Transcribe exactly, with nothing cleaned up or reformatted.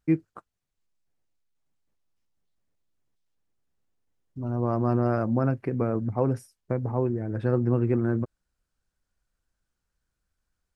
ما انا بقى ما انا ما انا ك- ب- بحاول أس- فاهم، بحاول يعني اشغل دماغي كده، لأن